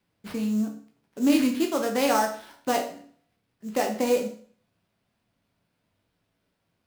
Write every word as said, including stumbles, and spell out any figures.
amazing, amazing people that they are, but that they